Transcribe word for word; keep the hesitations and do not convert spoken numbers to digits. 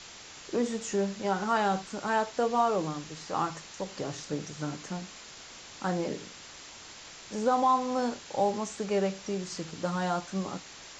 Üzücü. Yani hayatı, hayatta var olan bir şey. Artık çok yaşlıydı zaten. Hani zamanlı olması gerektiği bir şekilde hayatının